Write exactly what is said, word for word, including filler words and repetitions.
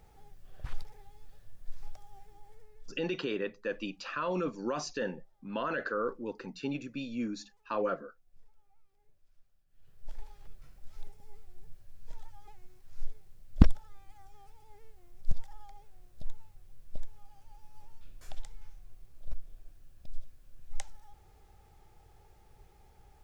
Indicated that the Town of Ruston moniker will continue to be used, however.